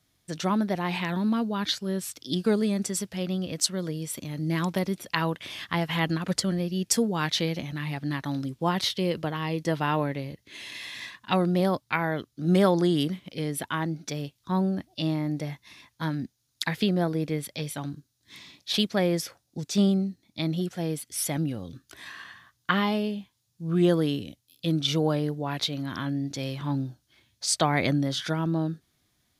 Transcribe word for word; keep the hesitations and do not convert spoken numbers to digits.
The drama that I had on my watch list, eagerly anticipating its release, and now that it's out, I have had an opportunity to watch it, and I have not only watched it, but I devoured it. Our male our male lead is An Dae Hong, and um, our female lead is Ae Sum. She plays Woo Tin, and he plays Samuel. I really enjoy watching An Dae Hong star in this drama.